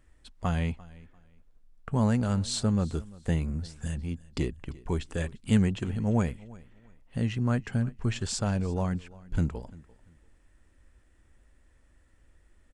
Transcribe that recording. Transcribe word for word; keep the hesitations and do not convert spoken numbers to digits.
by dwelling on some of the things that he did. You push that image of him away, as you might try to push aside a large pendulum.